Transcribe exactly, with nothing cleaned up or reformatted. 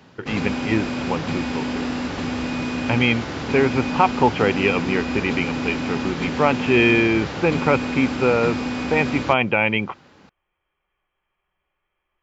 Or even is one food culture? I mean, there's this pop culture idea of New York City being a place for boozy brunches, thin crust pizzas, fancy fine dining,